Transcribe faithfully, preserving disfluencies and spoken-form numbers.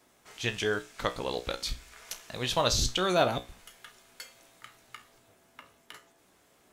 ginger cook a little bit. And we just want to stir that up.